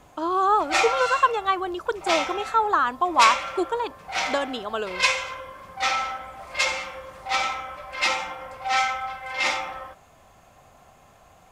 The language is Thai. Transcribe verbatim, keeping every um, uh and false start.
เออกูไม่รู้จะทำยังไงวันนี้คุณเจก็ไม่เข้าร้านปะวะกูก็เลยเดินหนีออกมาเลย